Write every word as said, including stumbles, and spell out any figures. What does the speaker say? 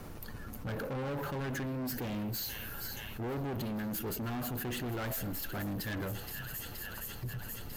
Like all Color Dreams games, Robo Demons was not officially licensed by Nintendo.